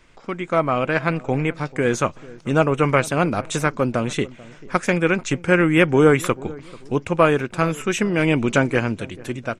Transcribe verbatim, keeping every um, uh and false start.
쿠리가 마을의 한 공립학교에서 이날 오전 발생한 납치 사건 당시 학생들은 집회를 위해 모여 있었고 오토바이를 탄 수십 명의 무장괴함들이 들이닥